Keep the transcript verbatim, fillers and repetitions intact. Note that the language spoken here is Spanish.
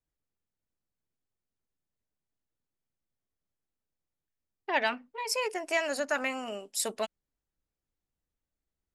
Claro, eh, sí, te entiendo, yo también supongo.